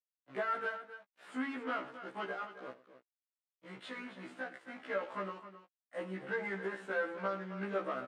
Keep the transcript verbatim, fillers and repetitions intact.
Ghana, three months before the AFCON, you change, you start thinking of Kono, and you bring in this uh, man Milovan.